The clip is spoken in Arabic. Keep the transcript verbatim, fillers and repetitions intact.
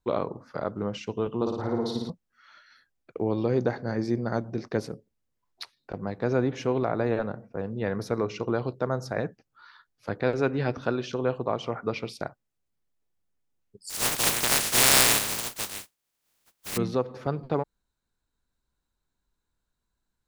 أو فقبل ما الشغل يخلص بحاجة بسيطة، والله ده احنا عايزين نعدل كذا. طب ما كذا دي بشغل عليا أنا، فاهمني؟ يعني مثلا لو الشغل ياخد ثماني ساعات، فكذا دي هتخلي الشغل ياخد عشرة حداشر ساعة. بالظبط. فانت